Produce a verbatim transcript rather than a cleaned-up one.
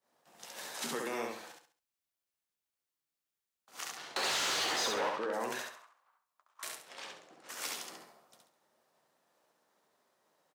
We're gonna just walk around.